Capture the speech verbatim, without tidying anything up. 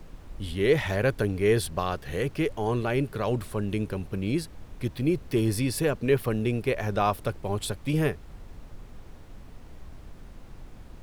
ये हैरत अंगेज़ बात है कि ऑनलाइन क्राउड फंडिंग कंपनीज़ कितनी तेज़ी से अपने फंडिंग के अहदाफ तक पहुँच सकती हैं।